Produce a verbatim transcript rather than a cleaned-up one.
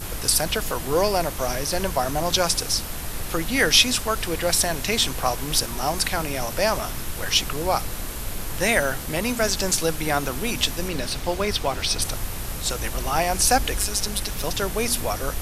with the Center for Rural Enterprise and Environmental Justice. For years, she's worked to address sanitation problems in Lowndes County, Alabama, where she grew up. There, many residents live beyond the reach of the municipal wastewater system, so they rely on septic systems to filter wastewater